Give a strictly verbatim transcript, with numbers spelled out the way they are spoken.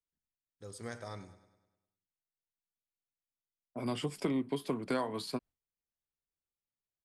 لو سمعت عنه. انا شفت البوستر بتاعه بس.